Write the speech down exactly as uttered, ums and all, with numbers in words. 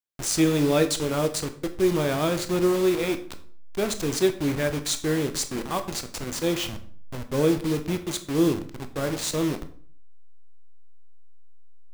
The ceiling lights went out so quickly my eyes literally ached, just as if we had experienced the opposite sensation of going from the deepest gloom to the brightest sunlight.